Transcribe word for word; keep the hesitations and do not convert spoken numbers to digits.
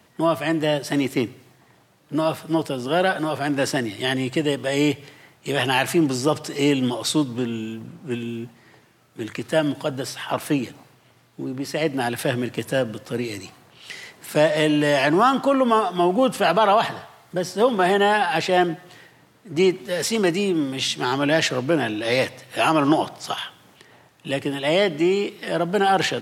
نقف عند ثانيتين، نقف نقطة صغيرة نقف عند ثانية، يعني كده يبقى إيه؟ يبقى إحنا عارفين بالظبط إيه المقصود بال... بال... بالكتاب المقدس حرفيا، وبيساعدنا على فهم الكتاب بالطريقة دي. فالعنوان كله موجود في عبارة واحدة بس، هم هنا عشان دي التقسيمة دي مش ما عملهاش ربنا، الآيات عمل نقط صح، لكن الآيات دي ربنا أرشد